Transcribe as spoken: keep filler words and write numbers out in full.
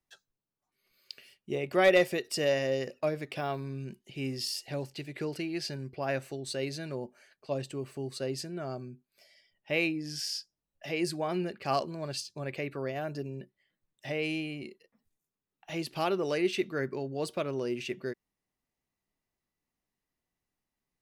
Yeah, great effort to overcome his health difficulties and play a full season or close to a full season. Um, he's he's one that Carlton want to want to keep around, and he he's part of the leadership group, or was part of the leadership group.